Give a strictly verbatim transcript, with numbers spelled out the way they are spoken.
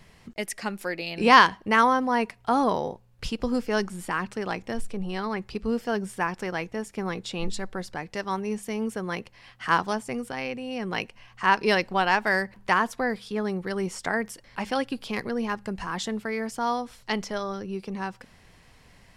It's comforting. Yeah. Now I'm like, oh, people who feel exactly like this can heal. Like people who feel exactly like this can like change their perspective on these things and like have less anxiety and like have, you know, like whatever. That's where healing really starts. I feel like you can't really have compassion for yourself until you can have